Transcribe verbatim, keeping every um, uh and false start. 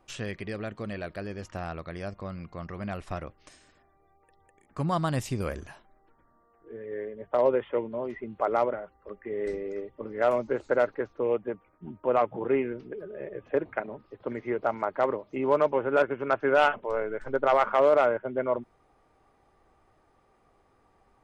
He querido hablar con el alcalde de esta localidad, con, con Rubén Alfaro. ¿Cómo ha amanecido él? Eh, en estado de shock, ¿no? Y sin palabras, porque, porque claro, no te esperas que esto te pueda ocurrir eh, cerca, ¿no? Este homicidio tan macabro. Y bueno, pues es la que es una ciudad pues de gente trabajadora, de gente normal.